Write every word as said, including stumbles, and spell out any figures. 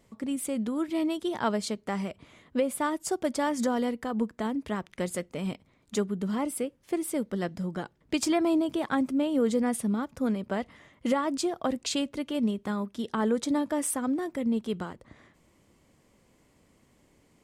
नौकरी से दूर रहने की आवश्यकता है, वे सात सौ पचास डॉलर का भुगतान प्राप्त कर सकते हैं, जो बुधवार से फिर से उपलब्ध होगा। पिछले महीने के अंत में योजना समाप्त होने पर राज्य और क्षेत्र के नेताओं की आलोचना का सामना करने के बाद